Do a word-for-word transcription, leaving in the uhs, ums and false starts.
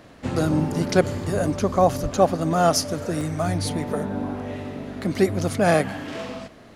Um, he clipped and took off the top of the mast of the minesweeper, complete with a flag.